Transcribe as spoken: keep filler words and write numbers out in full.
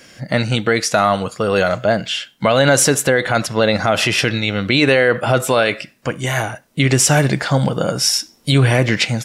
and he breaks down with Lily on a bench. Marlena sits there contemplating how she shouldn't even be there. Hud's like, but yeah, you decided to come with us. You had your chance